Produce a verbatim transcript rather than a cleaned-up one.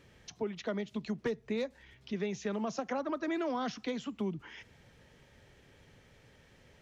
politicamente do que o P T, que vem sendo massacrado, mas também não acho que é isso tudo.